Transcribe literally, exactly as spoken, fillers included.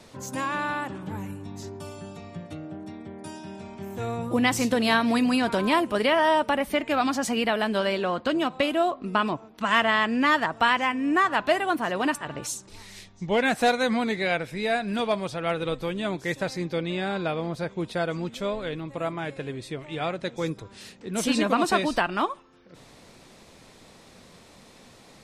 Una sintonía muy, muy otoñal. Podría parecer que vamos a seguir hablando del otoño, pero vamos, para nada, para nada. Pedro González, buenas tardes. Buenas tardes, Mónica García. No vamos a hablar del otoño, aunque esta sintonía la vamos a escuchar mucho en un programa de televisión. Y ahora te cuento. No sí, sé si nos conoces... vamos a acutar, ¿no?